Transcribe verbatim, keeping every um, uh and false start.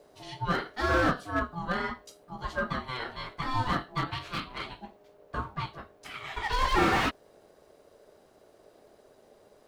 ก็ชอบเพราะว่ากูก็ชอบดำน้ำนะแต่กูแบบดำไม่แข็งนะต้องไปแบบ